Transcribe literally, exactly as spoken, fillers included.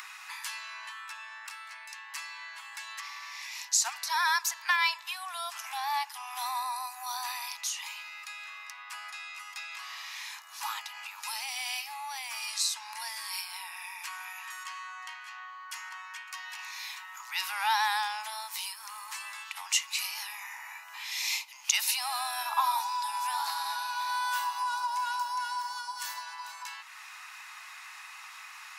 Sometimes at night you look like a long white train, finding your way away somewhere. River, I love you, don't you care? And if you're on the run,